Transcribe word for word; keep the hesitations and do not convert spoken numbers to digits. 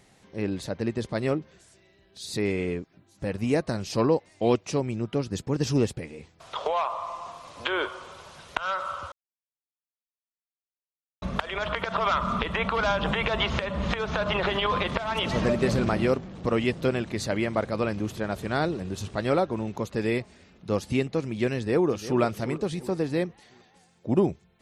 el satélite español, se perdía tan solo ocho minutos después de su despegue. tres, dos, uno. Allumage P ochenta et décollage Vega diecisiete, Ceosat, Ingenio et Taranis. El satélite es el mayor proyecto en el que se había embarcado la industria nacional, la industria española, con un coste de doscientos millones de euros. Su lanzamiento se hizo desde Kourou,